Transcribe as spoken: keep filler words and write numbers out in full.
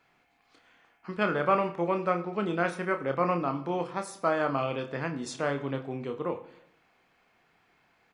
한편 레바논 보건당국은 이날 새벽 레바논 남부 하스바야 마을에 대한 이스라엘군의 공격으로